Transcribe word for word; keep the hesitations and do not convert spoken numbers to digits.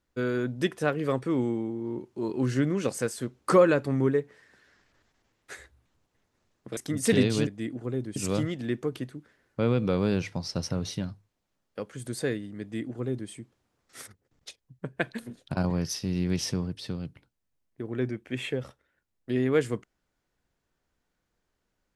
euh, dès que tu arrives un peu au, au, au genou, genre ça se colle à ton mollet. Enfin, skinny, tu Ok, sais, les jeans, ouais, des ourlets de je vois. skinny de l'époque et tout. Ouais, ouais, bah ouais, je pense à ça aussi, hein. Et en plus de ça, ils mettent des ourlets dessus. Ah ouais, c'est oui, c'est horrible, c'est horrible. Des ourlets de pêcheur. Mais ouais, je vois